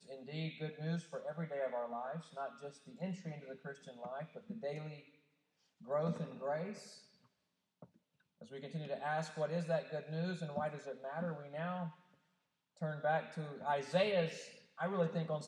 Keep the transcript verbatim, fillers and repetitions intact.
Indeed, good news for every day of our lives, not just the entry into the Christian life, but the daily growth in grace. As we continue to ask, what is that good news and why does it matter? We now turn back to Isaiah's, I really think, on